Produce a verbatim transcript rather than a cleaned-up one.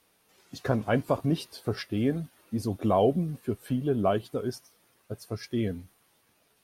Ich kann einfach nicht verstehen, wieso Glauben für viele leichter ist als Verstehen.